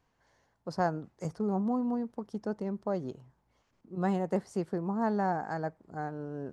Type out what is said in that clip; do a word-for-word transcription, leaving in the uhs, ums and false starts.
O sea, estuvimos muy, muy poquito tiempo allí. Imagínate, si fuimos a la, a la, al-